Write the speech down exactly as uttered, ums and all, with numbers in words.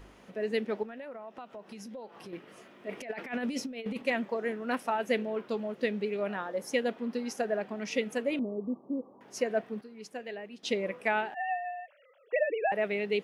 per esempio come l'Europa, pochi sbocchi, perché la cannabis medica è ancora in una fase molto molto embrionale, sia dal punto di vista della conoscenza dei medici, sia dal punto di vista della ricerca, per avere dei